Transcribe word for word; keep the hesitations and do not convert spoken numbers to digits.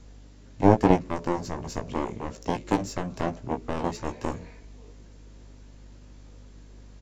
Due to the importance of the subject, we have taken some time to prepare this letter.